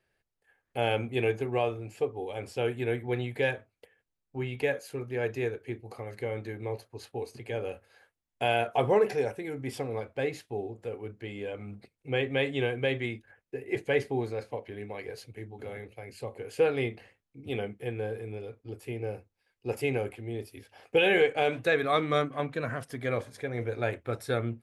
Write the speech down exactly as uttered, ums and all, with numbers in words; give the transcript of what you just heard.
um, you know, the, rather than football. And so, you know, when you get, when you get sort of the idea that people kind of go and do multiple sports together, uh, ironically, I think it would be something like baseball that would be, um, may, may, you know, maybe if baseball was less popular, you might get some people going and playing soccer. Certainly, you know, in the in the Latina Latino communities. But anyway, um, David, I'm um, I'm going to have to get off. It's getting a bit late, but um,